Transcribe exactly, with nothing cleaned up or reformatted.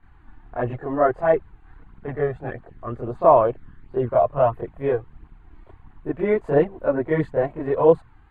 as you can rotate the gooseneck onto the side, so you've got a perfect view. The beauty of the gooseneck is it also